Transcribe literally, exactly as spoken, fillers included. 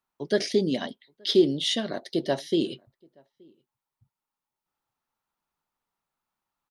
dy lluniau cyn siarad gyda thi.